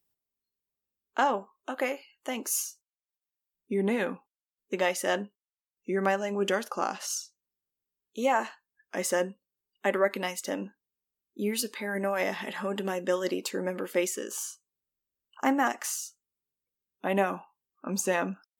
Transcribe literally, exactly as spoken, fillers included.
Oh, okay, thanks. You're new, the guy said. You're my language arts class. Yeah, I said. I'd recognized him. Years of paranoia had honed my ability to remember faces. I'm Max. I know. I'm Sam.